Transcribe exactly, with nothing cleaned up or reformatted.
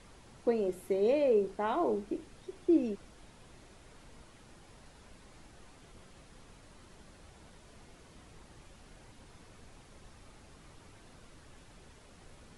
conhecer e tal? O que, que, que...